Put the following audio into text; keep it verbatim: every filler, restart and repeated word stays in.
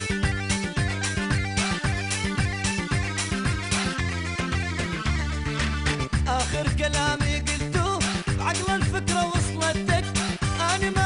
آخر كلامي قلته بعقل الفكرة وصلتك.